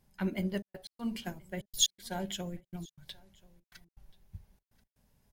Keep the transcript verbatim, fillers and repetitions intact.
Am Ende bleibt es unklar, welches Schicksal Joey genommen hat.